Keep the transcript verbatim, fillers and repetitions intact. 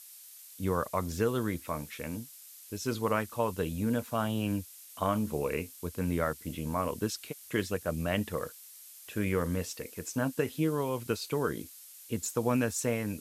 your auxiliary function. This is what I call the unifying envoy within the R P G model. This character is like a mentor to your mystic. It's not the hero of the story. It's the one that's saying,